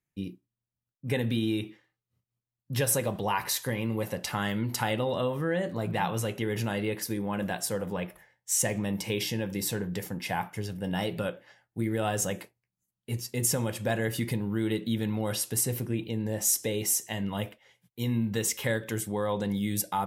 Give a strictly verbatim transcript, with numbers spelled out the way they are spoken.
going to be just like a black screen with a time title over it. Like that was like the original idea, because we wanted that sort of like segmentation of these sort of different chapters of the night. But we realized like it's it's so much better if you can root it even more specifically in this space and like in this character's world, and use